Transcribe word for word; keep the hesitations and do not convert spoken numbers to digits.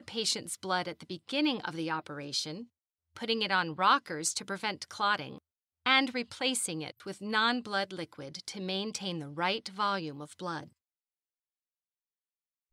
patient's blood at the beginning of the operation, putting it on rockers to prevent clotting, and replacing it with non-blood liquid to maintain the right volume of blood.